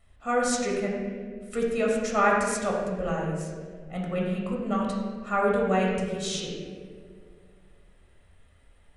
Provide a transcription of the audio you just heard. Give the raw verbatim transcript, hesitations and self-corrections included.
Horror-stricken, Frithiof tried to stop the blaze, and when he could not, hurried away to his ship.